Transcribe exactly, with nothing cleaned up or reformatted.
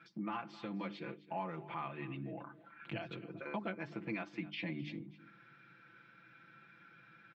not so much an autopilot anymore. Gotcha. So that, okay. That's the thing I see changing.